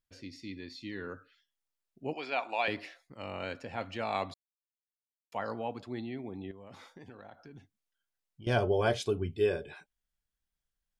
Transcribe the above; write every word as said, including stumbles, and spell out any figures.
S E C this year. What was that like uh, to have jobs firewall between you when you uh, interacted? Yeah, well, actually we did.